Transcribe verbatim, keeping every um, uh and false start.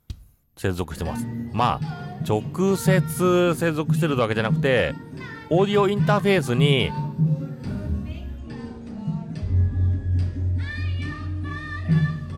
接続してます。まあ直接接続してるわけじゃなくて、オーディオインターフェースに